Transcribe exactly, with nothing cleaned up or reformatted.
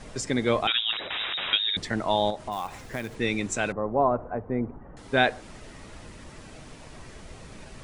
just going to go turn all off kind of thing inside of our wallet. I think that